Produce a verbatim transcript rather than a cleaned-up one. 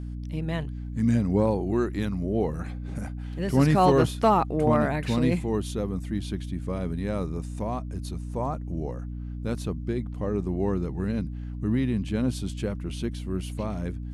Amen. Amen. Well, we're in war. This is called the thought war, twenty, actually. twenty-four seven, three sixty-five. And yeah, the thought, it's a thought war. That's a big part of the war that we're in. We read in Genesis chapter six, verse five,